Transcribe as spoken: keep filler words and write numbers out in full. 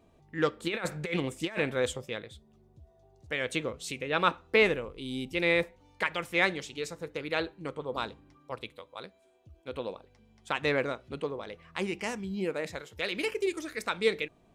lo quieras denunciar en redes sociales. Pero chicos, si te llamas Pedro y tienes catorce años y quieres hacerte viral, no todo vale por TikTok, ¿vale? No todo vale. O sea, de verdad, no todo vale. Hay de cada mierda de esa red social. Y mira que tiene cosas que están bien, que